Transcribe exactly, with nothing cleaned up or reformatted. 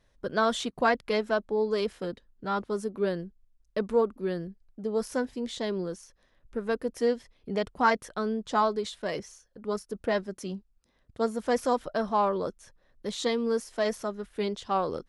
But now she quite gave up all effort. Now it was a grin, a broad grin. There was something shameless, provocative in that quite unchildish face. It was depravity. It was the face of a harlot, the shameless face of a French harlot.